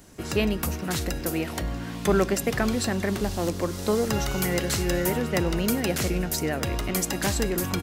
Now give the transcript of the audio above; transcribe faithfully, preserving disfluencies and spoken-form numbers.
higiénicos con aspecto viejo, por lo que este cambio se han reemplazado por todos los comederos y bebederos de aluminio y acero inoxidable. En este caso yo los